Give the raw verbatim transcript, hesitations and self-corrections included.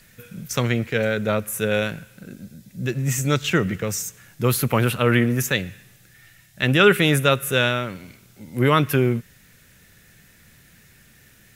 something uh, that uh, th this is not true, because those two pointers are really the same. And the other thing is that uh, we want to